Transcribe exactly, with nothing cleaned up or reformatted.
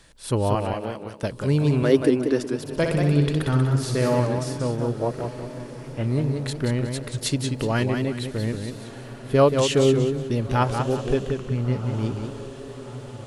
So on I went with that gleaming lake in the distance, beckoning me to come and sail on its silver water. And inexperience, conceited, blinded inexperience, failed to show the impassable pit between it and me.